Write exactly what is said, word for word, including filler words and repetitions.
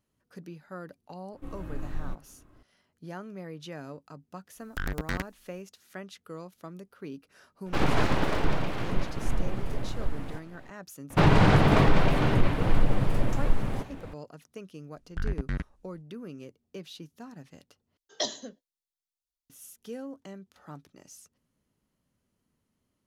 could be heard all over the house. Young Mary Jo, a buxom, broad-faced French girl from the Creek, whom managed to stay with the children during her absence, quite incapable of thinking what to do, or doing it if she thought of it. Skill and promptness.